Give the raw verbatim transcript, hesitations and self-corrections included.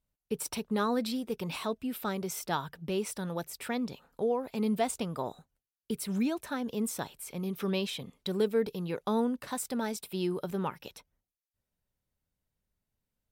It's technology that can help you find a stock based on what's trending or an investing goal. It's real-time insights and information delivered in your own customized view of the market.